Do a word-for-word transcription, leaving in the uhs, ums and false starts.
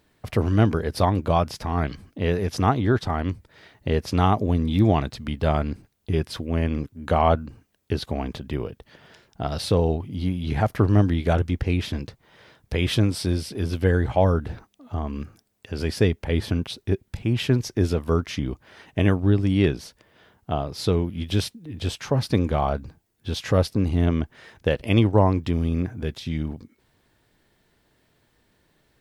have to remember it's on God's time. It's not your time. It's not when you want it to be done. It's when God is going to do it. Uh, so you, you have to remember you got to be patient. Patience is, is very hard. Um, as they say, patience, it, patience is a virtue, and it really is. Uh, so you just, just trust in God, just trust in Him that any wrongdoing that you